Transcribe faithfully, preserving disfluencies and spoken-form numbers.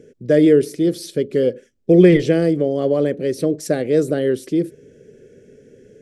d'Ayerscliff. Ça fait que pour les gens, ils vont avoir l'impression que ça reste dans Ayerscliff.